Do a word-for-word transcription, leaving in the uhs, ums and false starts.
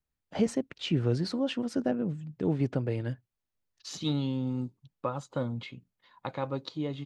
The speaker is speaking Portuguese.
receptivas. Isso eu acho que você deve ouvi- ouvir também, né? Sim, bastante. Acaba que a